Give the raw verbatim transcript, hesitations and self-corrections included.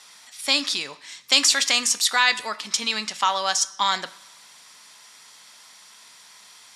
Thank you. Thanks for staying subscribed or continuing to follow us on the